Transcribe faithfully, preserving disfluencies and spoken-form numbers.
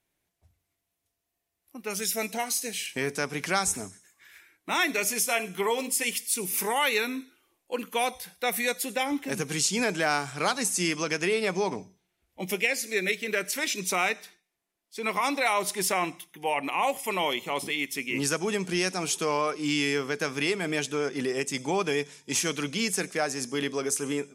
Und das ist fantastisch. И это прекрасно. Nein, das ist ein Grund, sich zu freuen und Gott dafür zu danken. Это причина для радости и благодарения Богу. Und vergessen wir nicht, in der Zwischenzeit sind noch andere ausgesandt geworden, auch von euch aus der E C G. Не забудем при этом, что и в это время между или эти годы еще другие церкви здесь были благословены,